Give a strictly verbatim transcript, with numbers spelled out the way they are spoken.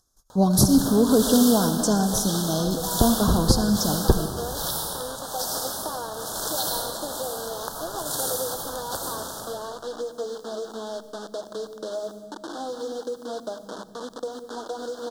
黃師傅去中環贊成你幫個後生仔貼。